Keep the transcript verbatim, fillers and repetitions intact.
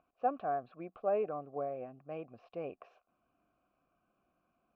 Sometimes we played on the way and made mistakes.